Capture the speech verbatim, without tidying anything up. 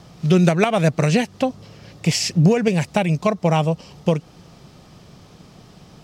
donde hablaba de proyectos que vuelven a estar incorporados por